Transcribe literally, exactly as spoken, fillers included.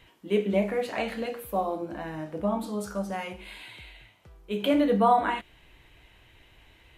liplekkers eigenlijk van uh, de balm, zoals ik al zei. Ik kende de balm eigenlijk.